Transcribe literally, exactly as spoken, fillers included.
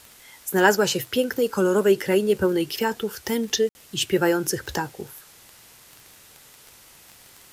Znalazła się w pięknej, kolorowej krainie pełnej kwiatów, tęczy i śpiewających ptaków.